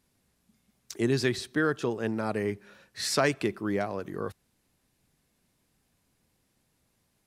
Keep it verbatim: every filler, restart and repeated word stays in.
It is a spiritual and not a psychic reality or a